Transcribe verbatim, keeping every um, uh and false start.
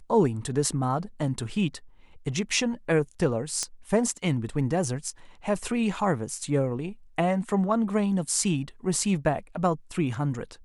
Owing to this mud and to heat, Egyptian earth tillers, fenced in between deserts, have three harvests yearly and from one grain of seed receive back about three hundred.